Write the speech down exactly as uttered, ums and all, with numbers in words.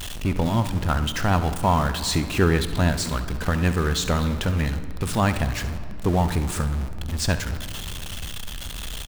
People oftentimes travel far to see curious plants like the carnivorous Darlingtonia, the flycatcher, the walking fern, et cetera.